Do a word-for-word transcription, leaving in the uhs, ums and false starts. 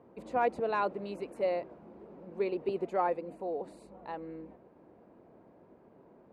We've tried to allow the music to really be the driving force. Um,